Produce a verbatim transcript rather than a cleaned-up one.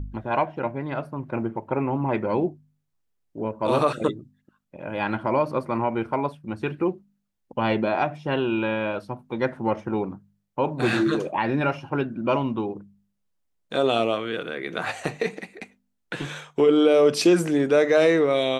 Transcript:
ما تعرفش رافينيا اصلا كانوا بيفكروا ان هم هيبيعوه وخلاص اه. هي... يعني خلاص اصلا هو بيخلص في مسيرته وهيبقى افشل آه، صفقه جت في برشلونه. هوب بي... عايزين يرشحوا له البالون دور. يا نهار ابيض يا جدعان. وال- وتشيزني ده جاي